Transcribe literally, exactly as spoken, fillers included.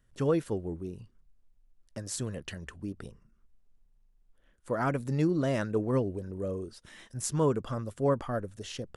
Joyful were we, and soon it turned to weeping. For out of the new land a whirlwind rose, and smote upon the forepart of the ship,